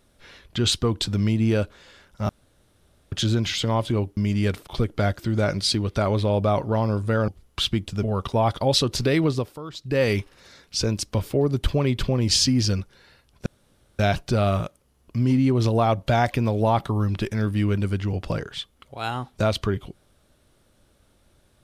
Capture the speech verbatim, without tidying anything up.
just spoke to the media, uh, which is interesting. I'll have to go to media to click back through that and see what that was all about. Ron Rivera speak to the four o'clock. Also, today was the first day since before the twenty twenty season that uh, media was allowed back in the locker room to interview individual players. Wow. That's pretty cool.